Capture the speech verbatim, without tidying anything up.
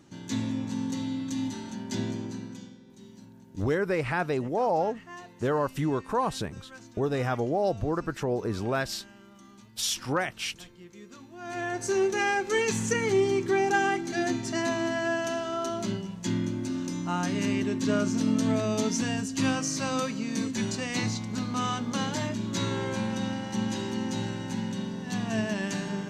Where they have a wall, there are fewer crossings. Where they have a wall, Border Patrol is less stretched. I give you the words of every secret I could tell. I ate a dozen roses just so you could taste them on my breath.